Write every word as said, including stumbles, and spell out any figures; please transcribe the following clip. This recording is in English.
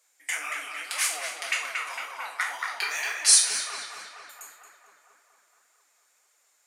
Can only be performed when the clock ends.